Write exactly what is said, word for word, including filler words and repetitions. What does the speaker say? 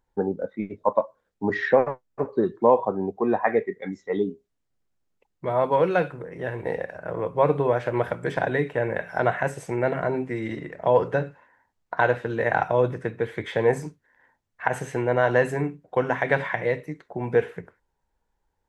يبقى فيه خطأ. ومش شرط إطلاقا إن كل حاجة تبقى مثالية. ما هو بقول لك يعني، برضو عشان ما اخبيش عليك، يعني انا حاسس ان انا عندي عقدة، عارف اللي هي عقدة البرفكشنزم. حاسس ان انا لازم كل حاجة في حياتي تكون بيرفكت.